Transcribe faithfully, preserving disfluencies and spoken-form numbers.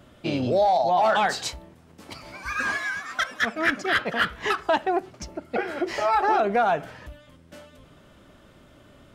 Wall, Wall art. art. What are we doing? What are we doing? Oh, God.